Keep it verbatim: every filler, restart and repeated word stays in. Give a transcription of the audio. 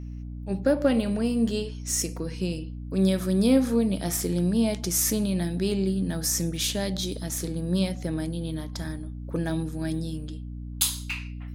Upepo ni mwingi siku hii. Unyevunyevu ni asilimia tisini na mbili na usimbishaji asilimia themanini na tano. Kuna mvua nyingi.